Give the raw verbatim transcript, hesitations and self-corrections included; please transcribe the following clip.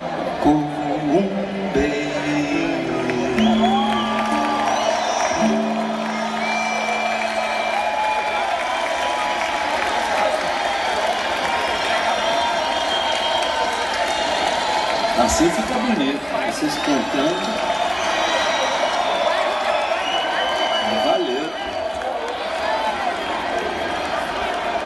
Assim fica bonito, vocês cantando. Valeu.